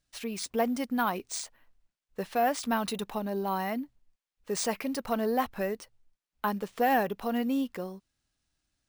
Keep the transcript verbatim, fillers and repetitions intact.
three splendid knights, the first mounted upon a lion, the second upon a leopard, and the third upon an eagle.